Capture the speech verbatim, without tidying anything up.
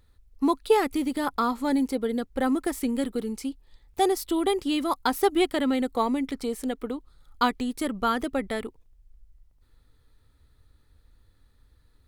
ముఖ్య అతిథిగా ఆహ్వానించబడిన ప్రముఖ సింగర్ గురించి తన స్టూడెంట్ ఏవో అసభ్యకరమైన కామెంట్లు చేసినప్పుడు ఆ టీచర్ బాధపడ్డారు.